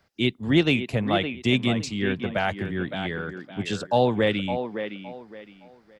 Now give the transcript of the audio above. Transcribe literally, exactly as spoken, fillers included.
it really it can really like dig can, into like, your dig the back into of your, your, ear, of your ear, which is already, already, already